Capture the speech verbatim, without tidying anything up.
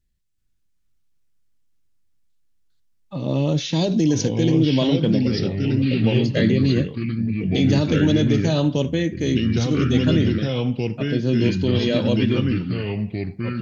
अ, शायद नहीं ले सकते, लेकिन अ, मुझे मालूम शायद करना नहीं ले पड़ेगा, सकते, लेकिन मुझे बहुत मालूम आइडिया करना नहीं है। पड़ेगा। लेकिन जहां तक मैंने देखा आमतौर पे कि लेकिन किसी जहां को भी तक देखा मैंने नहीं हूं मैं देखा आमतौर पे अपने जैसे कि दोस्तों जहां या तक और भी जो मैंने देखा आमतौर पे